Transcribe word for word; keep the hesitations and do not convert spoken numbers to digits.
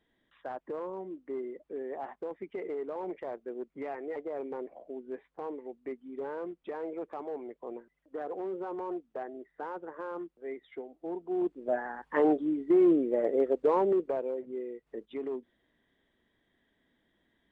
صدام به اهدافی که اعلام کرده بود، یعنی اگر من خوزستان رو بگیرم جنگ رو تمام میکنم. در اون زمان بنی صدر هم رئیس جمهور بود و انگیزه‌ای و اقدامی برای جلو